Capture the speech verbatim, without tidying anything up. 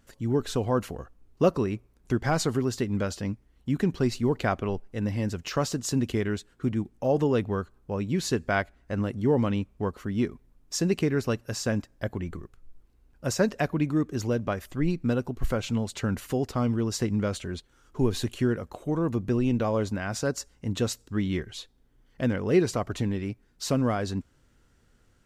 you work so hard for. Luckily, through passive real estate investing, you can place your capital in the hands of trusted syndicators who do all the legwork while you sit back and let your money work for you. Syndicators like Ascent Equity Group. Ascent Equity Group is led by three medical professionals turned full-time real estate investors who have secured a quarter of a billion dollars in assets in just three years. And their latest opportunity, Sunrise and